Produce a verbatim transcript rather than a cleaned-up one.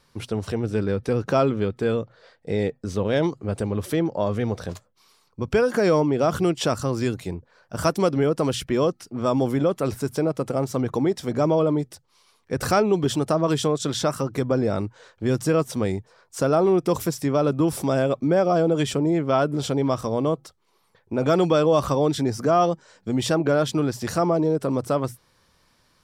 שאתם הופכים את זה ליותר קל ויותר אה, זורם, ואתם אלופים, אוהבים אתכם. בפרק היום אירחנו את שחר זירקין, אחת מהדמויות המשפיעות והמובילות על סצנת הטרנס המקומית וגם העולמית. התחלנו בשנותיו הראשונות של שחר כבליין ויוצר עצמאי, צללנו לתוך פסטיבל הדוף מהרעיון הראשוני ועד לשנים האחרונות, נגענו באירוע האחרון שנסגר, ומשם גלשנו לשיחה מעניינת על מצב